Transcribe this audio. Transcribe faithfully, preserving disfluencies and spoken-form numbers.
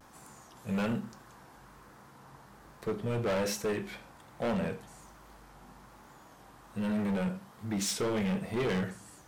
and then put my bias tape on it, and then I'm going to be sewing it here